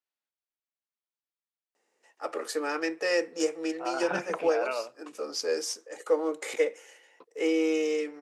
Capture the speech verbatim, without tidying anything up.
aproximadamente diez mil millones ah, de juegos. Claro. Entonces es como que... Eh,